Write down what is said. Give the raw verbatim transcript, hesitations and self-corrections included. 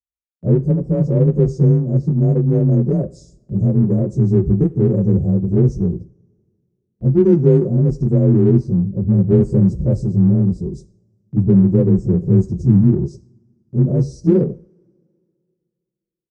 I would come across articles saying I should not ignore my doubts, and having doubts is a predictor of a high divorce rate. I did a very honest evaluation of my boyfriend's pluses and minuses. We've been together for close to two years, and I still